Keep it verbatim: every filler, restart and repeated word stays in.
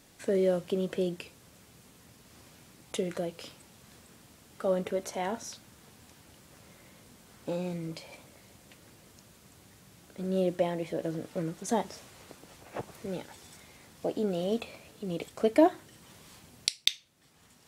for your guinea pig to like go into its house, and you need a boundary so it doesn't run off the sides. Now, what you need, you need a clicker,